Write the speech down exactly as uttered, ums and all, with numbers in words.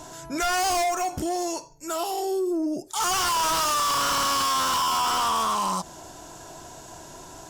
No, don't pull. No. Ah!